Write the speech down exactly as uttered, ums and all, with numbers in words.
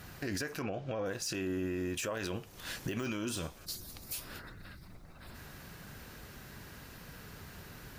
Exactement, ouais, ouais, c'est, tu as raison. Des meneuses.